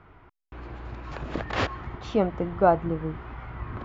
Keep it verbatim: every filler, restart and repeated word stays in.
чем ты гадливый